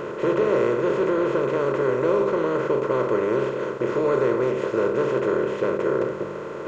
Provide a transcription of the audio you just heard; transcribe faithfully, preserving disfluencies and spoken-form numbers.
Today, visitors encounter no commercial properties before they reach the Visitors Center.